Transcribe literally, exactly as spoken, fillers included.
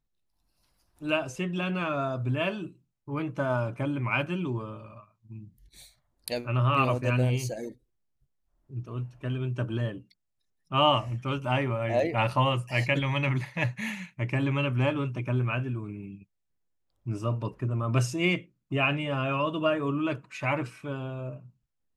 لا، سيب لي انا بلال، وانت كلم عادل وانا يا ابني ما هو هعرف ده اللي يعني انا لسه ايه. قايله. انت قلت كلم انت بلال. اه انت قلت ايوه ايوه، ايوه. يعني خلاص هكلم انا بلال. هكلم انا بلال وانت كلم عادل، ونظبط كده. ما بس ايه يعني، هيقعدوا بقى يقولوا لك مش عارف آه،